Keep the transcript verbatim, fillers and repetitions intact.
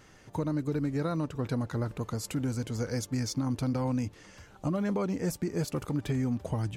Kuna Migode Migerano tukuletea makala kutoka studio zetu za S B S na mtandaoni. Anwani ambao ni s b s dot com dot a u mkwaju